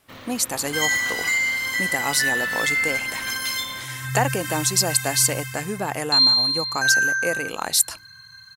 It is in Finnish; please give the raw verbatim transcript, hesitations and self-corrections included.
Mistä se johtuu? Mitä asialle voisi tehdä? Tärkeintä on sisäistää se, että hyvä elämä on jokaiselle erilaista.